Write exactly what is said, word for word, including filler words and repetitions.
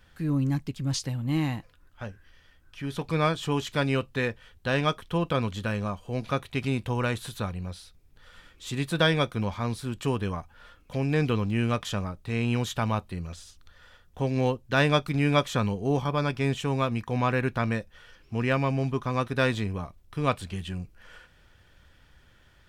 くようになってきましたよね。はい、急速な少子化によって大学淘汰の時代が本格的に到来しつつあります。私立大学の半数超では今年度の入学者が定員を下回っています。今後大学入学者の大幅な減少が見込まれるため、森山文部科学大臣はくがつ下旬、